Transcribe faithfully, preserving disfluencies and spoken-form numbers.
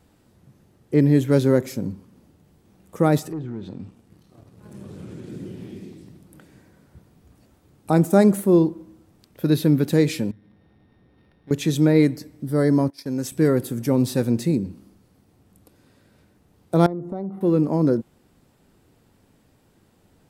in his resurrection. Christ is risen. I'm thankful for this invitation, which is made very much in the spirit of John seventeen. And I'm thankful and honored